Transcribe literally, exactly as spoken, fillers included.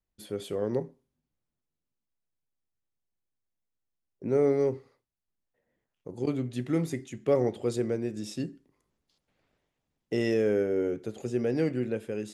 se faire sur un an. Non, non, non. En gros, double diplôme, c'est que tu pars en troisième année d'ici et euh, ta troisième année, au lieu de la faire ici,